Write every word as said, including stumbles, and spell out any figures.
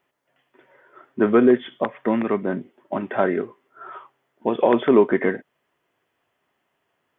The village of Donrobin, Ontario was also located.